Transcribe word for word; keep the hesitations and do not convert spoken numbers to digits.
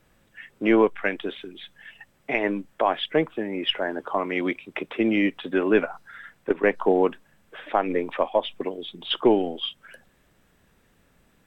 new apprentices. And by strengthening the Australian economy, we can continue to deliver the record funding for hospitals and schools,